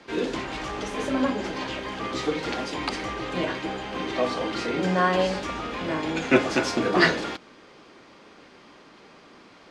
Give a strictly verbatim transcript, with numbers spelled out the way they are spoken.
Das ist immer noch nicht. Das ist wirklich die einzige Maske? Ja. Ich darf es auch nicht sehen? Nein, nein. Was hast du denn gemacht?